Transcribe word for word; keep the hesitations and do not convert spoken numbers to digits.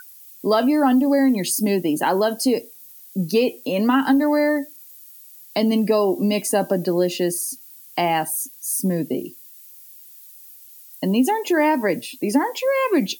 love your underwear and your smoothies. I love to get in my underwear and then go mix up a delicious ass smoothie. And these aren't your average. These aren't your average